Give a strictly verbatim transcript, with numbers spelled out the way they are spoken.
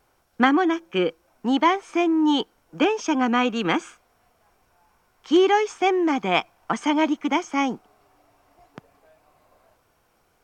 まもなくにばん線に電車が参ります。黄色い線までお下がりください。